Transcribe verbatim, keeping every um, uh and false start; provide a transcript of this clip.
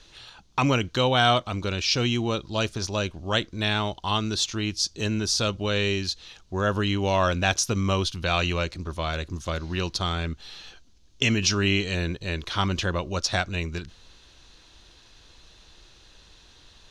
I'm going to go out. I'm going to show you what life is like right now on the streets, in the subways, wherever you are. And that's the most value I can provide. I can provide real-time imagery and, and commentary about what's happening that